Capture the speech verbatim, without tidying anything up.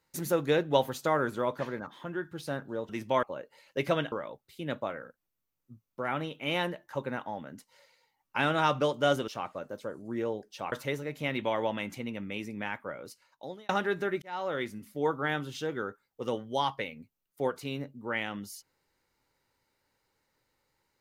them so good? Well, for starters, they're all covered in one hundred percent real. These bar they come in Oreo, peanut butter, brownie, and coconut almond. I don't know how Built does it with chocolate. That's right, real chocolate. It tastes like a candy bar while maintaining amazing macros. Only one hundred thirty calories and four grams of sugar with a whopping fourteen grams